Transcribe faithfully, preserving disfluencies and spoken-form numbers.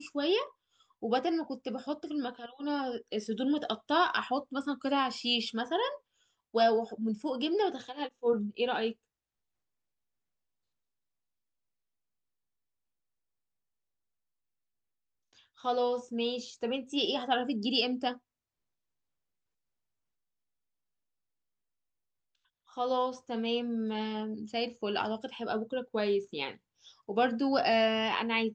شويه. وبدل ما كنت بحط في المكرونه صدور متقطع، احط مثلا قطع شيش مثلا، و- ومن فوق جبنه وادخلها الفرن. ايه رايك؟ خلاص ماشي. طب انتي ايه هتعرفي تجيلي امتى؟ خلاص تمام. آم، زي الفل. اعتقد هيبقى بكره كويس يعني. وبرضو آه انا عايز